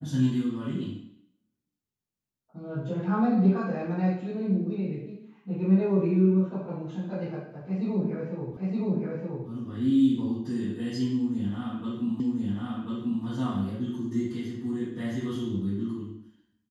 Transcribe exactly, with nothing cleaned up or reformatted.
सनी देओल वाली। अ, जट हाँ मैंने देखा तो है, मैंने एक्चुअली मैंने मूवी नहीं देखी, लेकिन मैंने वो रील में उसका प्रमोशन का देखा था। कैसी मूवी है वैसे वो? और भाई बहुत ऐसी मूवी है ना, बल्कि मूवी है ना, बल्कि मजा आ गया बिल्कुल देख के, ऐसे पूरे पैसे वसूल हो गए बिल्कुल।